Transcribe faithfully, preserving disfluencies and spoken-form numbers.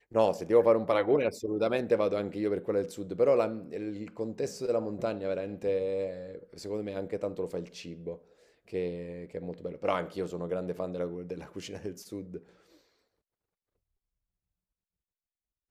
No, se devo fare un paragone, assolutamente vado anche io per quella del sud, però la- il contesto della montagna veramente, secondo me, anche tanto lo fa il cibo, che, che è molto bello. Però anch'io sono grande fan della, cu- della cucina del sud.